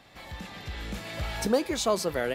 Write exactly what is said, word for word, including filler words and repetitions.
To make your salsa verde,